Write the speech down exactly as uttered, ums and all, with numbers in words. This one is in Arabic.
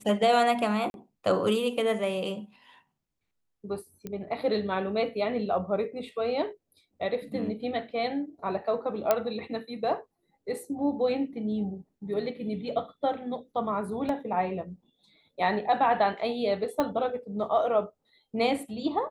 تصدقي وانا كمان. طب قولي لي كده زي ايه؟ بصي، من آخر المعلومات يعني اللي أبهرتني شوية، عرفت إن مم. في مكان على كوكب الأرض اللي احنا فيه ده اسمه بوينت نيمو. بيقولك إن دي أكتر نقطة معزولة في العالم، يعني أبعد عن أي يابسة لدرجة إن أقرب ناس ليها